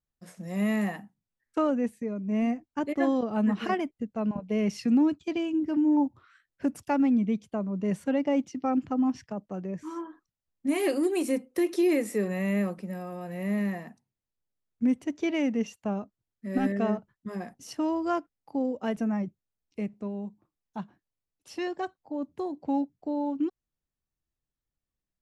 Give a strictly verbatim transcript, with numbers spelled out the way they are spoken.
ますね。そうですよね。あえ、なんかと、あの、はいはい。晴れてたので、シュノーケリングもふつかめにできたので、それが一番楽しかったです。あー、ね、海絶対綺麗ですよね、沖縄はね。めっちゃ綺麗でした。へえ、なんか、はい。小学校、あ、じゃない、えっと、あ、中学校と高校の